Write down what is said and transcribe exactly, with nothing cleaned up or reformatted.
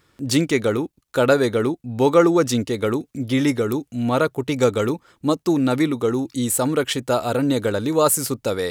ಜಿಂಕೆಗಳು, ಕಡವೆಗಳು, ಬೊಗಳುವ ಜಿಂಕೆಗಳು, ಗಿಳಿಗಳು, ಮರಕುಟಿಗಗಳು ಮತ್ತು ನವಿಲುಗಳು ಈ ಸಂರಕ್ಷಿತ ಅರಣ್ಯಗಳಲ್ಲಿ ವಾಸಿಸುತ್ತವೆ.